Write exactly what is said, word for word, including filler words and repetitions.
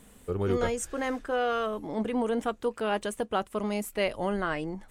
Măriuca. Noi spunem că, în primul rând, faptul că această platformă este online